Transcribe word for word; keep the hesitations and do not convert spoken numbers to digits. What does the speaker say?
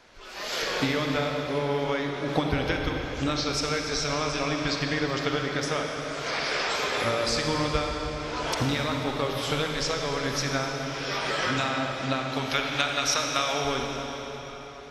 I onda ovaj, u kontinuitetu naša selekcija se nalazi na olimpijskim igrama, što je velika stvar. E, sigurno da nije lako, kao što su rekli sagovornici na, na, na, konfer, na, na, na ovoj